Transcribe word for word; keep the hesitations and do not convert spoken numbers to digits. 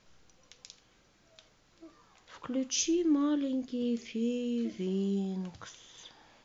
включи маленькие феи винкс